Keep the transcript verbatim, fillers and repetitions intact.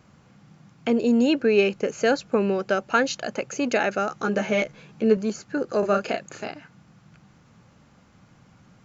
An inebriated sales promoter punched a taxi driver on the head in a dispute over cab fare.